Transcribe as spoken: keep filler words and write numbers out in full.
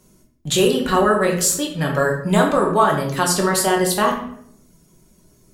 J D Power ranks Sleep Number number one in customer satisfaction.